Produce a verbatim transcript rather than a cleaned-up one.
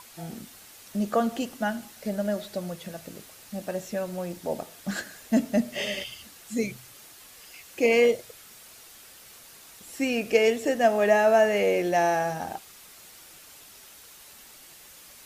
Nicole Kidman, que no me gustó mucho la película, me pareció muy boba. Sí, que sí, que él se enamoraba de la